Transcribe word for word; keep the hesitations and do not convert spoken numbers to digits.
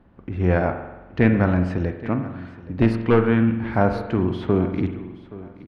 here ten valence electron. This chlorine has two, so it